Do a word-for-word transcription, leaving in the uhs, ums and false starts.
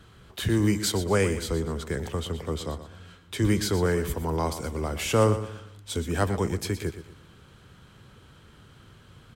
two weeks away, so you know it's getting closer and closer. Two weeks away from our last ever live show. So if you haven't got your ticket,